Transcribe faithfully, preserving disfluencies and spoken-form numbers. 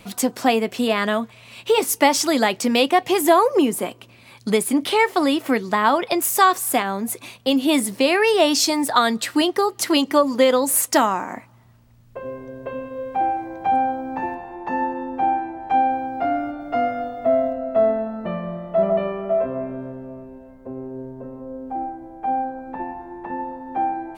to play the piano. He especially liked to make up his own music. Listen carefully for loud and soft sounds in his variations on Twinkle, Twinkle, Little Star.